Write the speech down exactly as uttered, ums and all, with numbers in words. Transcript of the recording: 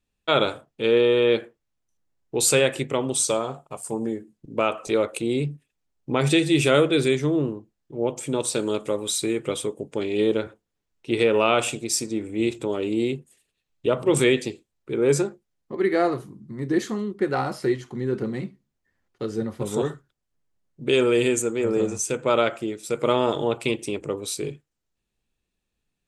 Cara, é, vou sair aqui para almoçar. A fome bateu aqui. Mas desde já eu desejo um, um outro final de semana para você, para sua companheira. Que relaxem, que se divirtam aí e aproveitem, beleza? Obrigado. Me deixa um pedaço aí de comida também, fazendo um favor. Beleza, Tá, beleza. tá. Separar aqui, separar uma, uma quentinha para você.